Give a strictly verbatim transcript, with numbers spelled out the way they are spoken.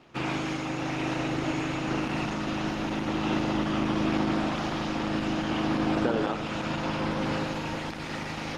Fair enough.